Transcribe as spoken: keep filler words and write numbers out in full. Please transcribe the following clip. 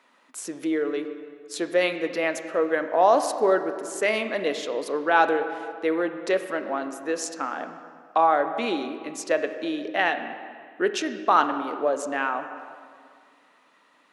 Severely, surveying the dance program, all scored with the same initials, or rather, they were different ones this time. R B instead of E N. Richard Bonamy it was now.